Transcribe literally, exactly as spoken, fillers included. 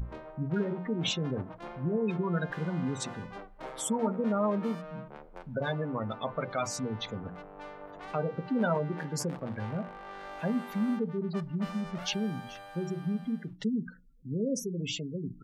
இவ்வளோ இருக்க விஷயங்கள் ஏன் இதுவும் நடக்கிறதுன்னு யோசிக்கணும். ஸோ வந்து நான் வந்து பிராண்டன் வேண்டாம் அப்பர் காஸ்ட்னு வச்சுக்கோங்க. அதை பற்றி நான் வந்து கிரிட்டிசைஸ் பண்ணுறேன்னா I feel that there is a duty to change, there is a duty to think. ஏன் சில விஷயங்கள்